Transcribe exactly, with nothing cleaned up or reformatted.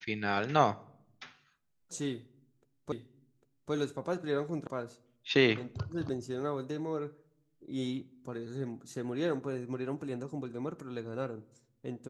final, no. Sí, pues, pues los papás pelearon contra Paz. Sí. Entonces vencieron a Voldemort y por eso se, se murieron, pues murieron peleando con Voldemort, pero le ganaron. Entonces